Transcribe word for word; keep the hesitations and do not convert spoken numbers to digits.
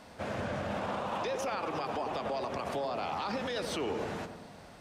Desarma, bota a bola para fora. Arremesso.